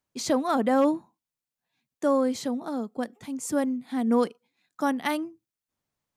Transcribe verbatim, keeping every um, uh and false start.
Sống ở đâu? Tôi sống ở quận Thanh Xuân, Hà Nội. Còn anh?